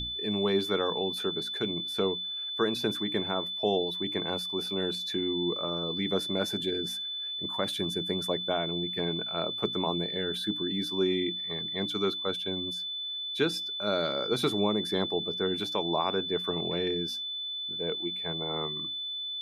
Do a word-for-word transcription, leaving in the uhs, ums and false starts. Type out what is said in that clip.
in ways that our old service couldn't. So, for instance, we can have polls. We can ask listeners to uh, leave us messages and questions and things like that, and we can uh, put them on the air super easily and answer those questions. Just uh, that's just one example, but there are just a lot of different ways that we can um,